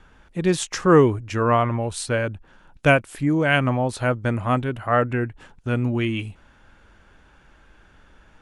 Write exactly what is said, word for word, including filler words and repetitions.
"It is true," Geronimo said, "that few animals have been hunted harder than we."